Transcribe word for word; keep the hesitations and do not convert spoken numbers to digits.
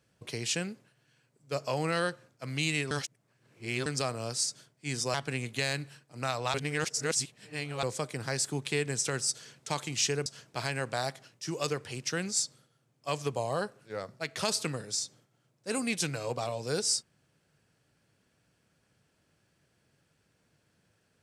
location. The owner immediately he turns on us. He's happening again. I'm not allowed to hang about a fucking high school kid and starts talking shit behind our back to other patrons of the bar. Yeah. Like customers. They don't need to know about all this.